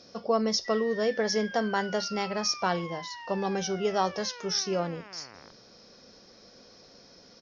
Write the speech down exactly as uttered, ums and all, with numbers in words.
La cua més peluda i presenten bandes negres pàl·lides, com la majoria d'altres prociònids.